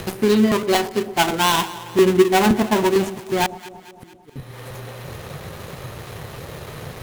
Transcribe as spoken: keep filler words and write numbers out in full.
estil neoclàssic tardà i indicaven categories socials.